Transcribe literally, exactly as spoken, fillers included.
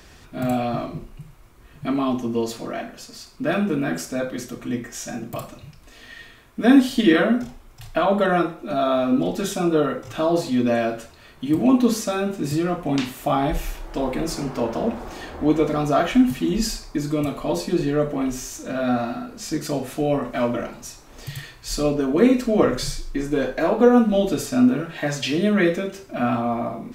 uh, amount of those four addresses. Then the next step is to click Send button. Then here, Algorand uh, Multisender tells you that you want to send zero point five tokens in total. With the transaction fees, it's gonna cost you zero point six zero four Algorands. So the way it works is the Algorand Multisender has generated uh,